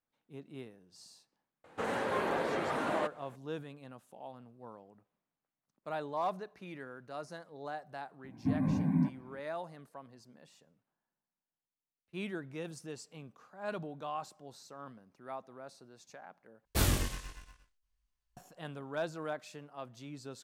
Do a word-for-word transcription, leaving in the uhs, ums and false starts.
It is. It's just part of living in a fallen world. But I love that Peter doesn't let that rejection derail him from his mission. Peter gives this incredible gospel sermon throughout the rest of this chapter. And the resurrection of Jesus